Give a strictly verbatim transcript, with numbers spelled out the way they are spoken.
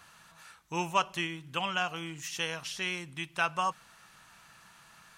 Où vas-tu dans la rue chercher du tabac?